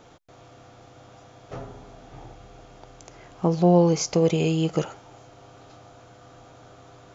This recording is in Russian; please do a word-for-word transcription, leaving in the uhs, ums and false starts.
лол история игр